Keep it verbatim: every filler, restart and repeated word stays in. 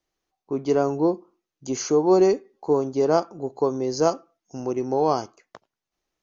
kugira ngo gishobore kongera gukomeza umurimo wacyo